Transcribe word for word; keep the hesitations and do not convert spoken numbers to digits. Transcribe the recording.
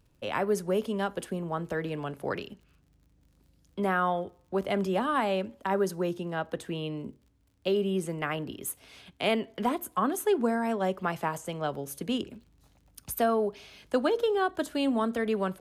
I was waking up between one thirty and one forty. Now, with M D I, I was waking up between eighties and nineties. And that's honestly where I like my fasting levels to be. So the waking up between one thirty, one